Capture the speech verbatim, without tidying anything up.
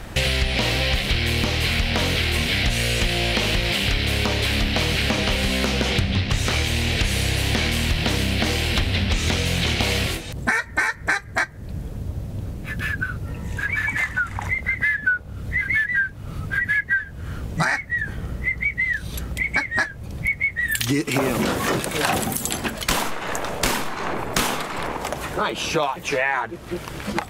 Get him. Nice shot, Chad.